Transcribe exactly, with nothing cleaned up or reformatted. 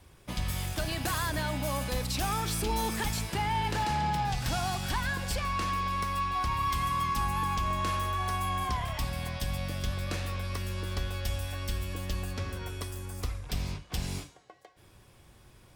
To nie banał, mogę wciąż słuchać tego. Kocham cię.